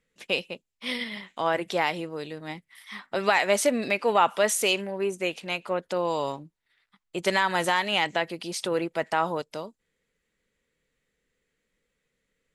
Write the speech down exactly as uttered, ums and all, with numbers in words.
पे। और क्या ही बोलूं मैं। और वा- वैसे मेरे को वापस सेम मूवीज देखने को तो इतना मजा नहीं आता क्योंकि स्टोरी पता हो तो।